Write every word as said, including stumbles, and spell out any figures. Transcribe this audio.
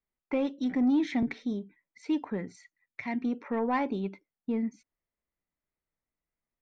The ignition key sequence can be provided in